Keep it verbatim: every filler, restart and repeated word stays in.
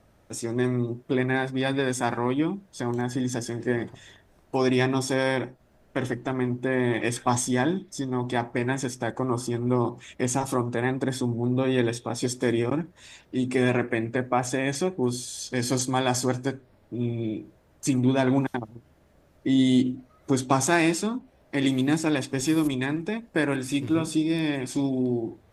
en plenas vías de desarrollo, o sea, una civilización que podría no ser perfectamente espacial, sino que apenas está conociendo esa frontera entre su mundo y el espacio exterior, y que de repente pase eso, pues eso es mala suerte, mm, sin duda alguna. Y pues pasa eso, eliminas a la especie dominante, pero el ciclo Ujú. sigue su